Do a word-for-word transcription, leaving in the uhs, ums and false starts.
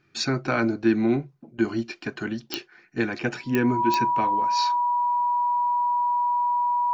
Sainte-Anne-des-Monts, de rite catholique, est la quatrième de cette paroisse.